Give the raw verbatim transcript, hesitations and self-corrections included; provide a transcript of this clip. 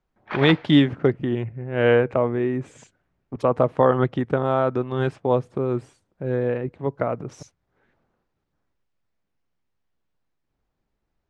um equívoco aqui. É, talvez a plataforma aqui tá dando respostas é, equivocadas.